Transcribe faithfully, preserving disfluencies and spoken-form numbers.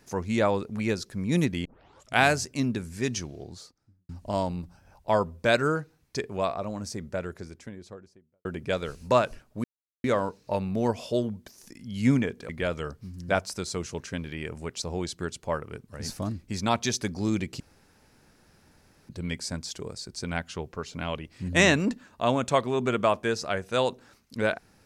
for he, we as community, as individuals, um, are better. To, well, I don't want to say better because the Trinity is hard to say better together, but we, we are a more whole unit together. Mm-hmm. That's the social Trinity of which the Holy Spirit's part of it. Right? It's fun. He's not just the glue to keep to make sense to us. It's an actual personality. Mm-hmm. And I want to talk a little bit about this. I felt that